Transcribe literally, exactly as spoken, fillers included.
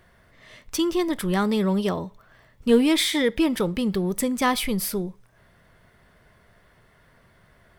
今天的主要内容有：纽约市变种病毒增加迅速，